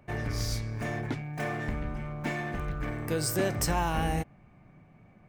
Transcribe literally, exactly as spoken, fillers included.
'Cause they're tired.